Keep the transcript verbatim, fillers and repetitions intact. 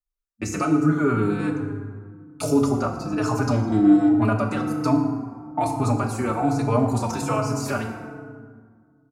Mais c'était pas non plus euh, trop trop tard. C'est-à-dire qu'en fait, on n'a pas perdu de temps en se posant pas dessus avant, on s'est vraiment concentré sur la satisfaire.